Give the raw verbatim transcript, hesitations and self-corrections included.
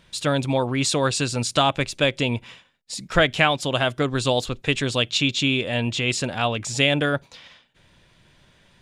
Stearns more resources and stop expecting Craig Counsell to have good results with pitchers like Chichi and Jason Alexander.